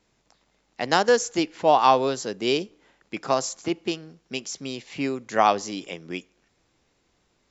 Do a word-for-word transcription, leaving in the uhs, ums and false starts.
Another sleep four hours a day because sleeping makes me feel drowsy and weak.